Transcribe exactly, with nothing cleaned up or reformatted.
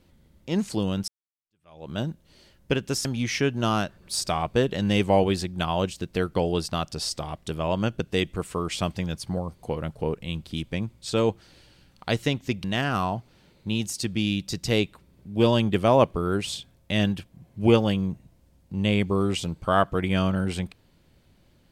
influence development, but at the same time, you should not stop it. And they've always acknowledged that their goal is not to stop development, but they'd prefer something that's more quote unquote in keeping. So I think the now needs to be to take willing developers and willing neighbors and property owners and